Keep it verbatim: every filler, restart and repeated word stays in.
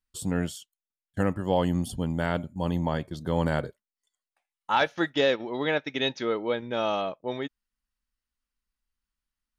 listeners, turn up your volumes when Mad Money Mike is going at it. I forget. We're gonna have to get into it when uh when we